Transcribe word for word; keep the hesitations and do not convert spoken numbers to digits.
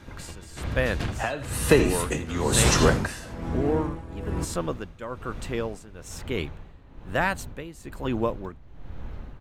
suspense. Have faith in your strength. Or even some of the darker tales in Escape. That's basically what we're